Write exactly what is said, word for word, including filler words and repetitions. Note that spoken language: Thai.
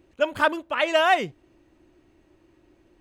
รำคาญมึงไปเลย